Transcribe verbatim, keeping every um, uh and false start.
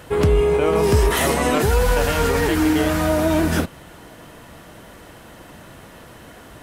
तो अब हम लोग चले घूमने के लिए।